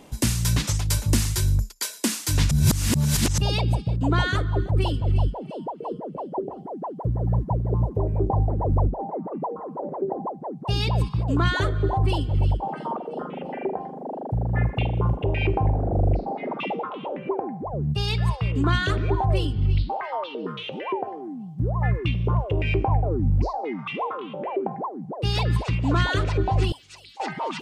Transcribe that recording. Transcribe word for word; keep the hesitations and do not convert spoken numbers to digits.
It's my beat.